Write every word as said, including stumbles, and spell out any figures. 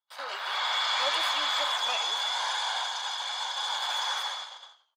I'll just use this move.